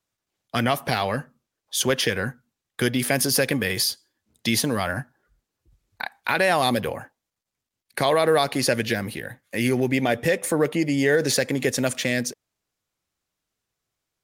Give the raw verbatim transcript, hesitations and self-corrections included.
enough power, switch hitter, good defense at second base, decent runner. Adael Amador. Colorado Rockies have a gem here. He will be my pick for Rookie of the Year the second he gets enough chance.